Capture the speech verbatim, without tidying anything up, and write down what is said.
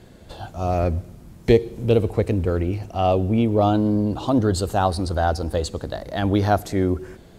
Uh, bit, bit of a quick and dirty. Uh, we run hundreds of thousands of ads on Facebook a day, and we have to